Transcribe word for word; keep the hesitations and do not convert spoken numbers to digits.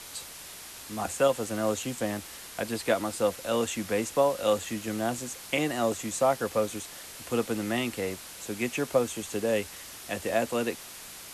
myself as an L S U fan, I just got myself L S U baseball, L S U gymnastics, and L S U soccer posters to put up in the man cave. So get your posters today at the Athletic